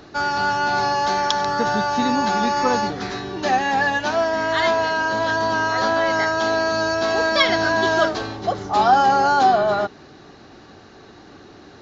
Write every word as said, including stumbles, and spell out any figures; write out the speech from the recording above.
বিচ্ছিরি মুখ ডিলিট করে দিল।